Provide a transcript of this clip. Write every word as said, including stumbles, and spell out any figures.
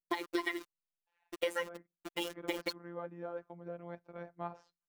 Rivalidades como la nuestra, es más